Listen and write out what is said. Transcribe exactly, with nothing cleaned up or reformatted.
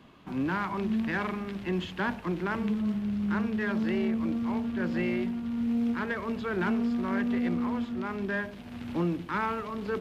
Nah und fern, in Stadt und Land, an der See und auf der See, alle unsere Landsleute im Auslande und all unsere